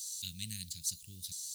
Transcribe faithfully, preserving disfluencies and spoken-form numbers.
ไม่นานครับสักครู่ครับ